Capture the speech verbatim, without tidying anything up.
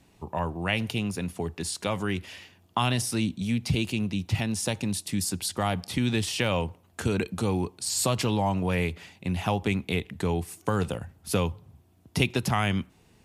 our rankings and for discovery. Honestly, you taking the ten seconds to subscribe to this show could go such a long way in helping it go further. So take the time,